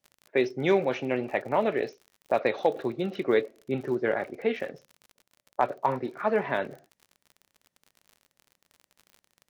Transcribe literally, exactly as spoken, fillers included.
face new machine learning technologies that they hope to integrate into their applications. But on the other hand,